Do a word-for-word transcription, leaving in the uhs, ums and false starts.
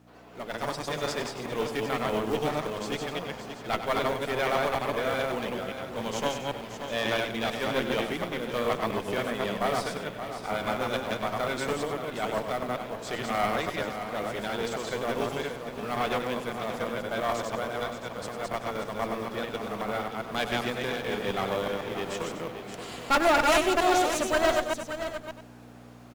Lo que estamos haciendo es introducir una nueva burbuja de oxígeno, la cual confiere a la las propiedades únicas, como son eh, la eliminación del biofilm dentro de las conducciones y embalses, además de descompactar el suelo y aportar oxígeno a las raíces, que al final eso se traduce en una mayor concentración de pelos a saber que son capaces de tomar los nutrientes de una manera más eficiente el agua y el suelo. Pablo, ¿a qué efectos se puede